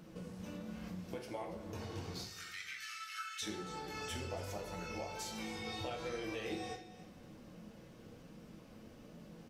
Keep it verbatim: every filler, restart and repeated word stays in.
Which model? Two. Two by five hundred watts. five hundred eight?